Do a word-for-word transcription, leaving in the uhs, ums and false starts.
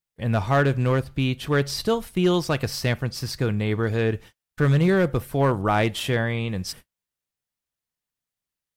in the heart of North Beach, where it still feels like a San Francisco neighborhood from an era before ride-sharing and